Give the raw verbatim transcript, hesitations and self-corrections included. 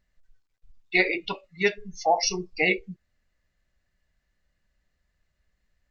Der etablierten Forschung gelten